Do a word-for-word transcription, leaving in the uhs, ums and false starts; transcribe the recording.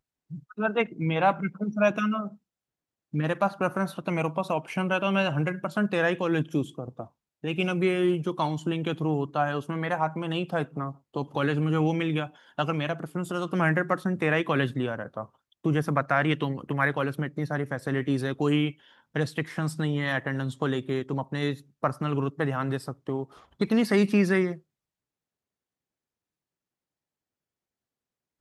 अगर देख मेरा प्रेफरेंस रहता ना, मेरे पास प्रेफरेंस रहता, मेरे पास ऑप्शन रहता, मैं हंड्रेड परसेंट तेरा ही कॉलेज चूज करता। लेकिन अब ये जो काउंसलिंग के थ्रू होता है उसमें मेरे हाथ में नहीं था इतना, तो कॉलेज मुझे वो मिल गया। अगर मेरा प्रेफरेंस रहता तो मैं हंड्रेड परसेंट तेरा ही कॉलेज लिया रहता। तू जैसे बता रही है, तुम तुम्हारे कॉलेज में इतनी सारी फैसिलिटीज है, कोई रेस्ट्रिक्शंस नहीं है अटेंडेंस को लेके, तुम अपने पर्सनल ग्रोथ पे ध्यान दे सकते हो, कितनी सही चीज है ये।